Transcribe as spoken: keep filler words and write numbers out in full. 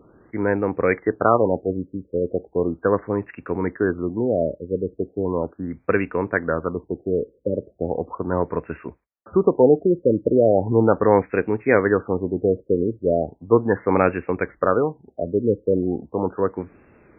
na jednom projekte práve na pozícii človeka, ktorý telefonicky komunikuje s ľuďmi a zabezpečuje nejaký prvý kontakt a zabezpečuje start toho obchodného procesu. Túto ponuku som prijal hneď na prvom stretnutí a vedel som, že do toho chcem ísť a dodnes som rád, že som tak spravil a dodnes som tomu človeku